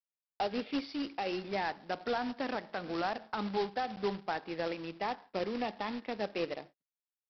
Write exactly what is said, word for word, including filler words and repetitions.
Edifici aïllat de planta rectangular envoltat d'un pati delimitat per una tanca de pedra.